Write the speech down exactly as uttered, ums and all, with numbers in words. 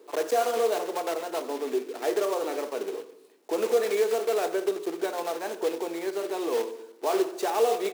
ప్రచారంలో వెనకబడ్డారనేది అర్థమవుతుంది. హైదరాబాద్ నగర పరిధిలో కొన్ని కొన్ని నియోజకవర్గాల్లో అభ్యర్థులు చురుగ్గానే ఉన్నారు, కానీ కొన్ని కొన్ని నియోజకవర్గాల్లో వాళ్ళు చాలా వీక్